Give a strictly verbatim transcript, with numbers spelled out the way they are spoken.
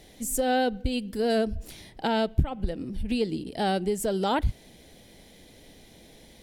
It's a big uh, uh, problem, really. Uh, there's a lot